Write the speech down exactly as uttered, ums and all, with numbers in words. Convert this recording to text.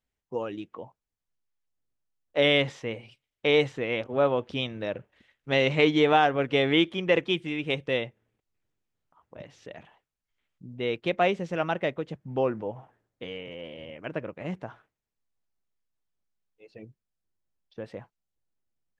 alcohólico. Ese, ese es huevo Kinder. Me dejé llevar porque vi Kinder Kids y dije, este, no puede ser. ¿De qué país es la marca de coches Volvo? Eh, Berta, creo que es esta. Dicen. Suecia.